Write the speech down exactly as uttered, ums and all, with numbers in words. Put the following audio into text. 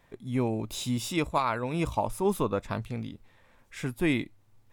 有体系化、容易好搜索的产品里，是最